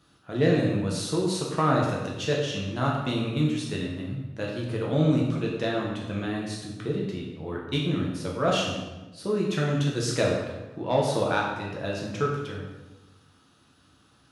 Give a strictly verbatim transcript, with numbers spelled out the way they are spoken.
Lenin was so surprised at the Chechen not being interested in him that he could only put it down to the man's stupidity or ignorance of Russian. So he turned to the scout, who also acted as interpreter.